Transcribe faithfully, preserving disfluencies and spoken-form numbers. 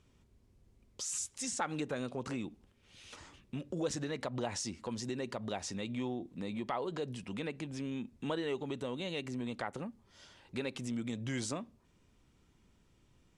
Si ça me geta rencontré yo. Ou c'est des nèg qui brassé, comme si des nèg qui brassé, nèg yo, nèg yo pas regret du tout. Gen nèg qui dit mandé combien de temps, gen nèg qui dit yo gen quatre ans, gen nèg qui dit yo gen deux ans.